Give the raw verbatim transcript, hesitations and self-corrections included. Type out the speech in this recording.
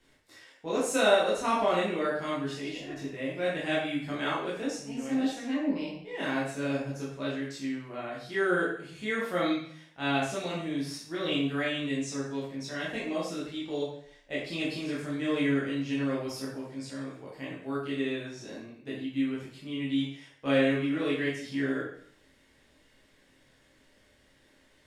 Well, let's uh, let's hop on into our conversation Sure. today. Glad to have you come out with us and Thanks so join much for us. having me. Yeah, it's a it's a pleasure to uh, hear hear from uh, someone who's really ingrained in Circle of Concern. I think most of the people at King of Kings are familiar in general with Circle of Concern, with what kind of work it is and that you do with the community. But it would be really great to hear